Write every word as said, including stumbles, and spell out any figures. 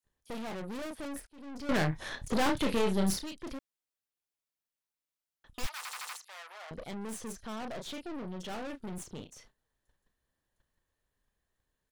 They had a real Thanksgiving dinner. The doctor gave them sweet potato and Missus Cobb a chicken and a jar of mincemeat.